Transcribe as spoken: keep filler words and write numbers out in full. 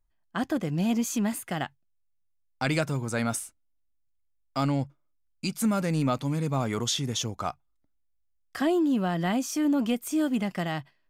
後でメールしますから。ありがとうございます。あの、いつまでにまとめればよろしいでしょうか。会議は来週の月曜日だから、